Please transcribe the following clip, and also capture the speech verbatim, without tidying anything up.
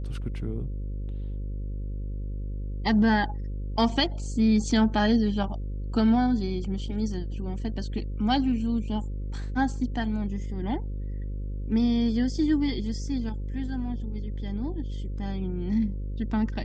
tout ce que tu veux. Ah bah, en fait, si, si on parlait de genre comment j'ai, je me suis mise à jouer en fait, parce que moi je joue genre principalement du violon, mais j'ai aussi joué, je sais genre plus ou moins jouer du piano. Je suis pas une, je suis pas un crack.